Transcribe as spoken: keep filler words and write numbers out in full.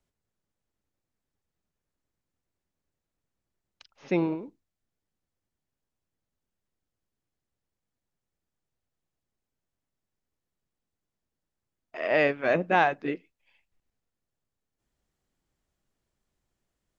Sim. É verdade.